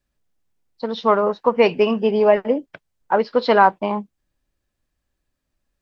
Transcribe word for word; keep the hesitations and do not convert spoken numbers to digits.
चलो छोड़ो, उसको फेंक देंगे गिरी वाली। अब इसको चलाते हैं।